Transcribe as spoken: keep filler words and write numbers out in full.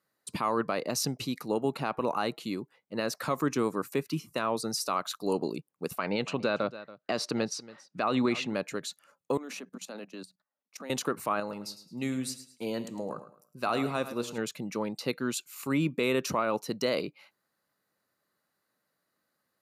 It's powered by S and P Global Capital I Q and has coverage of over fifty thousand stocks globally with financial, financial data, data, estimates, estimates valuation metrics, ownership percentages, transcript filings, news, and more. ValueHive listeners can join Ticker's free beta trial today